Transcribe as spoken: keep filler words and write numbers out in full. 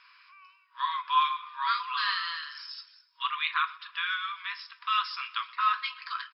Robot Rollers. What do we have to do, Mister Person? Don't oh, I think we got